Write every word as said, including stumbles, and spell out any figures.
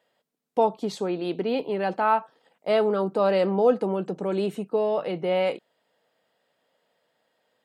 pochi suoi libri. In realtà è un autore molto molto prolifico ed è